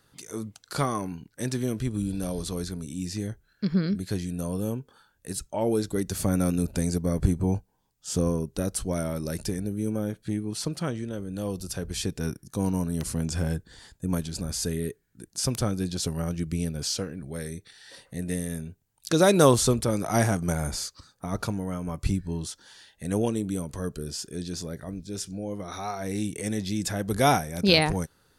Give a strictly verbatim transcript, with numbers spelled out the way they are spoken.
come interviewing people you know is always gonna be easier mm-hmm. because you know them. It's always great to find out new things about people. So that's why I like to interview my people. Sometimes you never know the type of shit that's going on in your friend's head. They might just not say it. Sometimes they're just around you being a certain way. And then, because I know sometimes I have masks. I'll come around my peoples and it won't even be on purpose. It's just like, I'm just more of a high energy type of guy at yeah. that point.